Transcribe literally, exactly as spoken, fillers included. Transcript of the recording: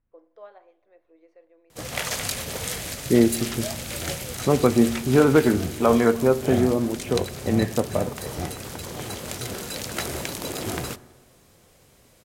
con toda la gente me fluye ser yo mismo. Sí, sí, sí. No, pues sí, yo desde que la universidad te ayuda mucho en esta parte.